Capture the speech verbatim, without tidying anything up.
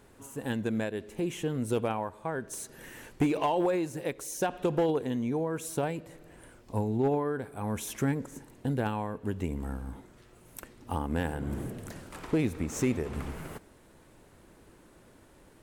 and the meditations of our hearts be always acceptable in your sight, O Lord, our strength and our Redeemer. Amen. Please be seated.